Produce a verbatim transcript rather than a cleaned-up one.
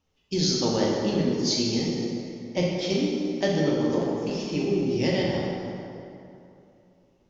iẓeḍwan imensiyen akken ad newweḍ tiktiwin gar-aneɣ.